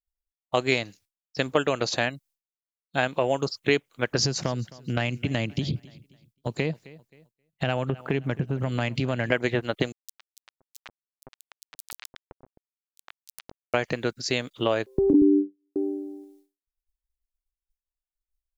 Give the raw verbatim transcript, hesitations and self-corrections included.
Again, simple to understand. I'm, I want to scrape matrices from nineteen ninety. Okay. And I want to scrape matrices from ninety-one hundred, which is nothing right into the same logic.